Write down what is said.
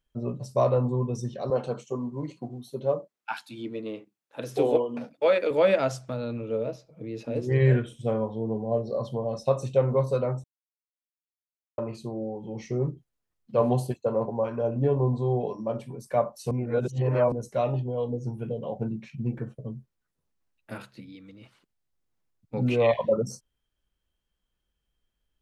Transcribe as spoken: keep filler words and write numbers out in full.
Also, das war dann so, dass ich anderthalb Stunden durchgehustet habe. Ach du Jemine. Hattest du Und Reu Reuasthma dann oder was? Wie es heißt? Ne, das ist einfach so normales Asthma. Es hat sich dann Gott sei Dank nicht so so schön. Da musste ich dann auch immer inhalieren und so und manchmal es gab es gar nicht mehr und da sind wir dann auch in die Klinik gefahren. Ach du Jemine. Okay. Ja, aber das